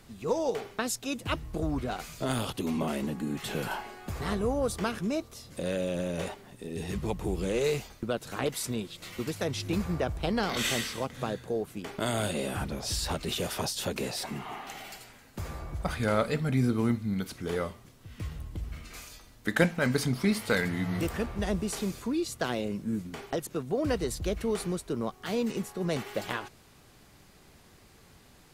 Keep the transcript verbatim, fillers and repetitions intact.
Jo, was geht ab, Bruder? Ach du meine Güte. Na los, mach mit. Äh, Hippopuree? Übertreib's nicht. Du bist ein stinkender Penner und kein Schrottball-Profi. Ah ja, das hatte ich ja fast vergessen. Ach ja, immer diese berühmten Let's Player. Wir könnten ein bisschen Freestylen üben. Wir könnten ein bisschen Freestylen üben. Als Bewohner des Ghettos musst du nur ein Instrument beherrschen.